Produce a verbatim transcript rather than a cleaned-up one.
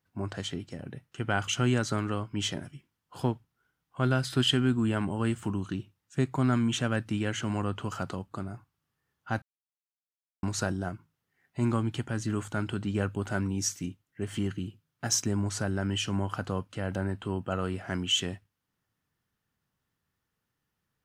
منتشر کرده که بخش‌هایی از آن را میشنویم. خب حالا از تو چه بگویم آقای فروغی؟ فکر کنم میشود دیگر شما را تو خطاب کنم. حتی مسلم. هنگامی که پذیرفتم تو دیگر بتم نیستی، رفیقی، اصل مسلم شما خطاب کردن تو برای همیشه.